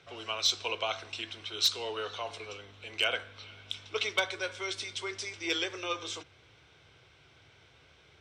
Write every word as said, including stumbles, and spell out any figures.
But we managed to pull it back and keep them to a score we were confident in, in getting. Looking back at that first T twenty, the eleven overs from